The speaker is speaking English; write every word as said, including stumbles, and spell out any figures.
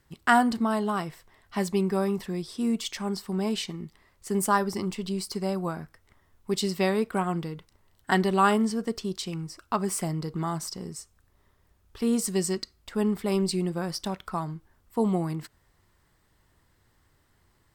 and my life has been going through a huge transformation since I was introduced to their work, which is very grounded and aligns with the teachings of Ascended Masters. Please visit twin flames universe dot com for more information.